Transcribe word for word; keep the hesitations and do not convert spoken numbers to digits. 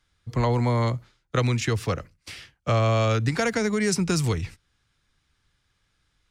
până la urmă rămân și eu fără. Uh, din care categorie sunteți voi?